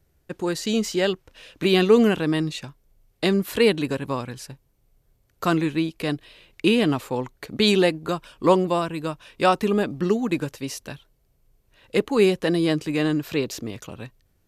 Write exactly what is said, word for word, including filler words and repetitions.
Med poesins hjälp bli en lugnare människa, en fredligare varelse. Kan lyriken ena folk, bilägga långvariga, ja till och med blodiga tvister? Är poeten egentligen en fredsmäklare?